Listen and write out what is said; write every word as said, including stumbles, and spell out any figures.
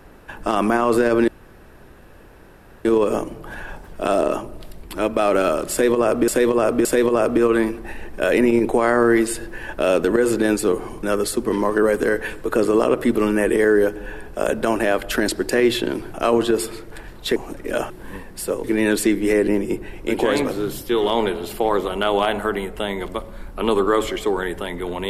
uh, Miles Avenue, uh, uh, about uh, Save a Lot, Save a Lot, Save a Lot building. Uh, any inquiries? Uh, the residents of another supermarket right there, because a lot of people in that area uh, don't have transportation. I was just checking. Yeah. So getting in to see if you had any inquiries. James is still on it, as far as I know. I hadn't heard anything about another grocery store or anything going in.